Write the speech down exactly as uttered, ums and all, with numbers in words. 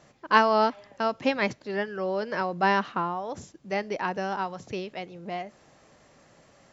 I will I will pay my student loan I will buy a house then the other I will save and invest